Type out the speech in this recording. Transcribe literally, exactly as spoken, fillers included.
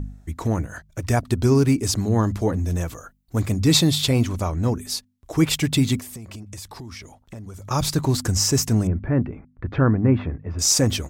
Corner, adaptability is more important than ever. When conditions change without notice, quick strategic thinking is crucial. And with obstacles consistently impending, determination is essential.